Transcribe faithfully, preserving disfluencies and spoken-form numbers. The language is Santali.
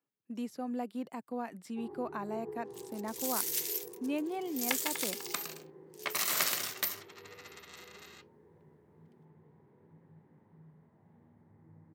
ᱫᱤᱥᱚᱢ ᱞᱟᱹᱜᱤᱫ ᱟᱠᱚᱣᱟᱜ ᱡᱤᱣᱤ ᱠᱚ ᱟᱞᱟᱭ ᱟᱠᱟᱫ ᱥᱮᱱᱟ ᱠᱚᱣᱟᱜ ᱧᱮᱧᱮᱞ ᱧᱮᱞ ᱠᱟᱛᱮ